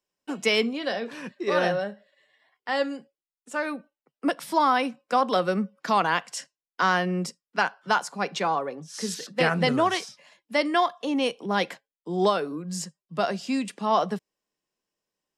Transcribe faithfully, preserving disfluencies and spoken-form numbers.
in, you know, yeah. whatever. Um, so McFly, God love him, can't act, and that that's quite jarring because they're, they're not they're not in it like loads, but a huge part of the